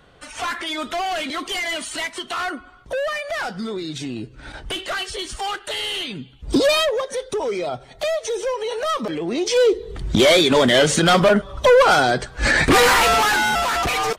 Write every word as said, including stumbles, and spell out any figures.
Fuck are you doing? You can't have sex with her? Why not, Luigi? Because she's fourteen! Yeah, what's it to you? Age is only a number, Luigi. Yeah, you know what else is a number? What?